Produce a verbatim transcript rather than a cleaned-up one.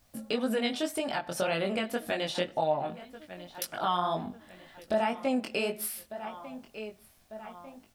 It was an interesting episode. I didn't get to finish it all. Um, but I think it's, but I think it's, but I think